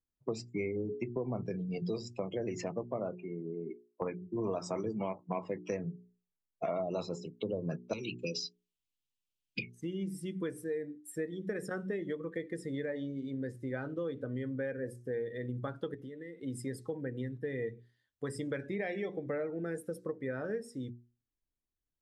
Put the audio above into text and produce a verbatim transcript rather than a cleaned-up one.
Pues, ¿qué tipo de mantenimientos están realizando para que, por ejemplo, las sales no, no afecten a las estructuras metálicas? Sí, sí, pues eh, sería interesante. Yo creo que hay que seguir ahí investigando y también ver este, el impacto que tiene y si es conveniente, pues invertir ahí o comprar alguna de estas propiedades y